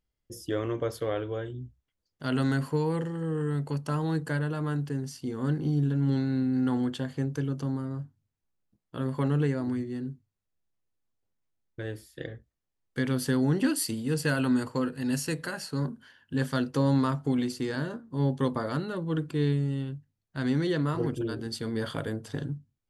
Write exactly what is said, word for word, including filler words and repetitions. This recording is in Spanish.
¿O no pasó algo ahí? A lo mejor costaba muy cara la mantención y la- mu- no mucha gente lo tomaba. A lo mejor no le iba muy bien. Puede ser. Pero según yo sí, o sea, a lo mejor en ese caso le faltó más publicidad o propaganda porque a mí me llamaba mucho la Porque atención viajar en tren.